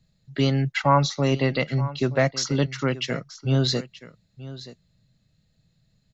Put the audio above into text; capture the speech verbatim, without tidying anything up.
been translated in Quebec's literature, music.